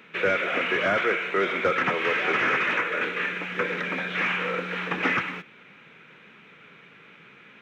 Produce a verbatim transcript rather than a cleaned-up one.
That the average person doesn't know what this is.